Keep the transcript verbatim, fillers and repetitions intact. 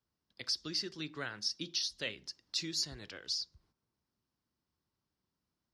Explicitly grants each state two senators.